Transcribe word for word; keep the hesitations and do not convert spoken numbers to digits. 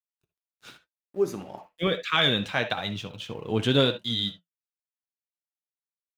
为什么？因为他有点太打英雄球了。我觉得以